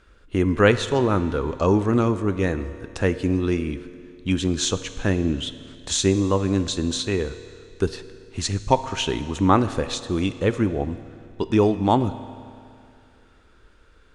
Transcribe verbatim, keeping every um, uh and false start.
He embraced Orlando over and over again at taking leave, using such pains to seem loving and sincere that his hypocrisy was manifest to everyone but the old monarch.